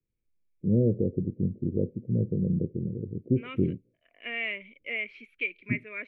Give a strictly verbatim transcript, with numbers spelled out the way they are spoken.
Não é torta de quem quiser, fica mais ou menos daquele negócio. Nossa, é, é cheesecake, mas eu acho